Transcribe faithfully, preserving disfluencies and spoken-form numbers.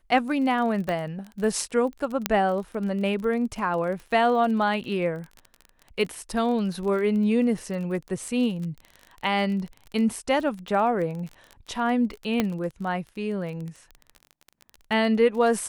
Every now and then, the stroke of a bell from the neighboring tower fell on my ear. Its tones were in unison with the scene, and, instead of jarring, chimed in with my feelings. And it was